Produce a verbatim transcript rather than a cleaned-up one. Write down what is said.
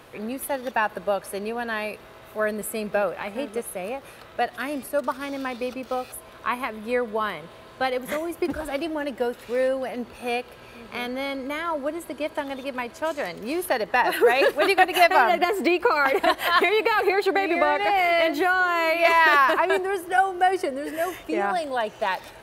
And you said it about the books, and you and I were in the same boat. I hate to say it, but I am so behind in my baby books. I have year one, but it was always because I didn't want to go through and pick. And then now, what is the gift I'm going to give my children? You said it best, right? What are you going to give them? That's D card. Here you go. Here's your baby Here book. Enjoy. Yeah. I mean, there's no emotion. There's no feeling yeah. like that.